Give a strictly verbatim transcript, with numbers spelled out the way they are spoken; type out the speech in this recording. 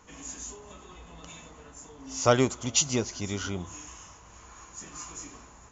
салют включи детский режим